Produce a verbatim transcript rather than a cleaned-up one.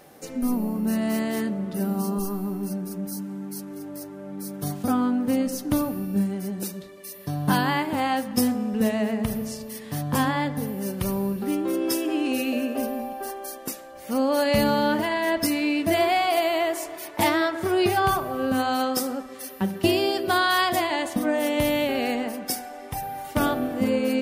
Moment on, from this moment I have been blessed. I live only for your happiness and through your love. I give my last breath from this